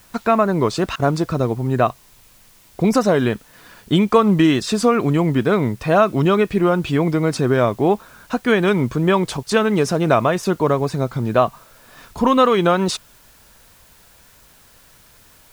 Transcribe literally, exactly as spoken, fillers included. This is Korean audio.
삭감하는 것이 바람직하다고 봅니다. 공사사일 님, 인건비, 시설 운용비 등 대학 운영에 필요한 비용 등을 제외하고 학교에는 분명 적지 않은 예산이 남아있을 거라고 생각합니다. 코로나로 인한